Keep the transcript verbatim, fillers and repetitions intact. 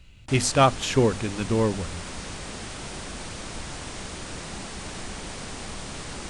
He stopped short in the doorway.